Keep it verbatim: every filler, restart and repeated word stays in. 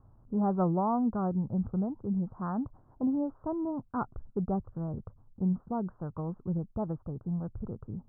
He has a long garden implement in his hand, and he is sending up the death rate in slug circles with a devastating rapidity.